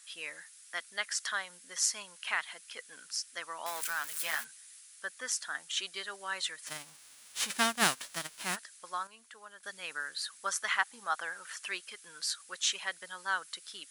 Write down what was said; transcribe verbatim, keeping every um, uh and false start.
here that next time this same cat had kittens, they were all drowned again. But this time she did a wiser thing. She found out that a cat belonging to one of the neighbors was the happy mother of three kittens, which she had been allowed to keep.